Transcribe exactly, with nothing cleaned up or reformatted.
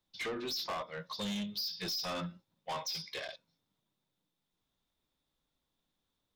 George's father claims his son wants him dead.